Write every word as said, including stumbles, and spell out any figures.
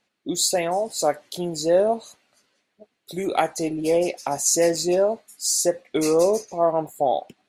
ou séance à quinze heures, plus atelier à seize heures, sept euros par enfant.